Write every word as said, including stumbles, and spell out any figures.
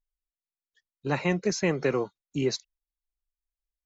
La gente se enteró y